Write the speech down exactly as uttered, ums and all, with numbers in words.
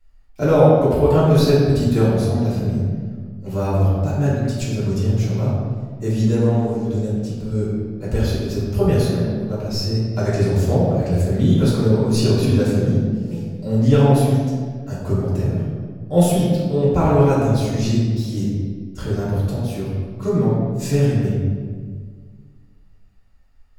Alors, au programme de cette petite heure ensemble, la famille, on va avoir pas mal de petites choses à vous dire, Inch'Allah. Évidemment, on va vous donner un petit peu l'aperçu de cette première semaine qu'on va passer avec les enfants, avec la famille, parce qu'on a aussi reçu de la famille. Oui. On dira ensuite un commentaire. Ensuite, on parlera d'un sujet qui est très important sur comment faire aimer